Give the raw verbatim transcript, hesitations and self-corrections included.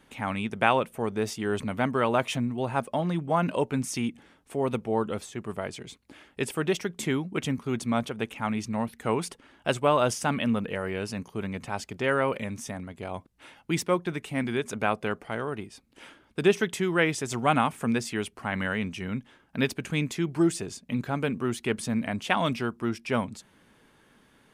County, the ballot for this year's November election will have only one open seat for the Board of Supervisors. It's for District two, which includes much of the county's north coast, as well as some inland areas, including Atascadero and San Miguel. We spoke to the candidates about their priorities. The District two race is a runoff from this year's primary in June, and it's between two Bruces, incumbent Bruce Gibson and challenger Bruce Jones.